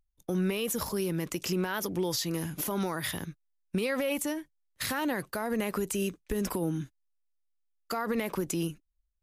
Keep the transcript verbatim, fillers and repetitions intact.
om mee te groeien met de klimaatoplossingen van morgen. Meer weten? Ga naar carbon equity punt com. Carbon Equity.